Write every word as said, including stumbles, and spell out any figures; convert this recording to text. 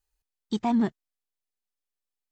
痛む。